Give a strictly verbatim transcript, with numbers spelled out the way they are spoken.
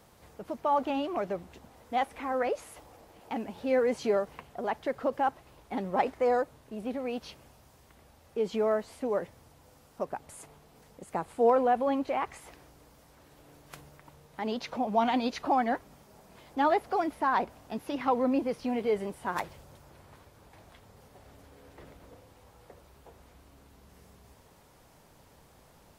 the football game or the NASCAR race. And here is your electric hookup, and right there, easy to reach, is your sewer hookups. It's got four leveling jacks, on each one on each corner. Now let's go inside and see how roomy this unit is inside.